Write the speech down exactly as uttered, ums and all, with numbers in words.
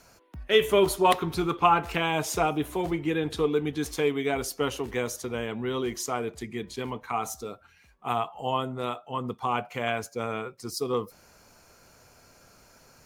Hey, folks, welcome to the podcast. Uh, before we get into it, let me just tell you we got a special guest today. I'm really excited to get Jim Acosta uh, on the on the podcast uh, to sort of